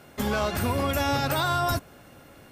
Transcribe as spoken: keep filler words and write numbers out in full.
घोड़ा